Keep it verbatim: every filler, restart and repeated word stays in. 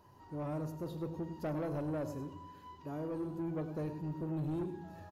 तेव्हा हा रस्तासुद्धा खूप चांगला झालेला असेल. डाव्या बाजूला तुम्ही बघताय पूर्ण ही